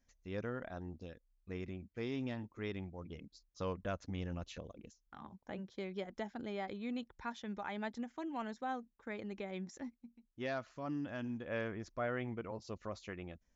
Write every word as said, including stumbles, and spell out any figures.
theater and uh, playing, playing and creating board games. So that's me in a nutshell, I guess. Oh, thank you. Yeah, definitely a unique passion, but I imagine a fun one as well, creating the games. Yeah, fun and uh, inspiring, but also frustrating at